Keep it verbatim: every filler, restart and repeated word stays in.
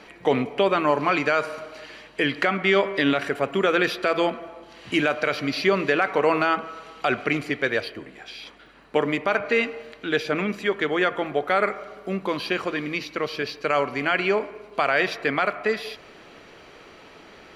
con toda normalidad el cambio en la jefatura del Estado y la transmisión de la corona al Príncipe de Asturias. Por mi parte, les anuncio que voy a convocar un Consejo de Ministros extraordinario para este martes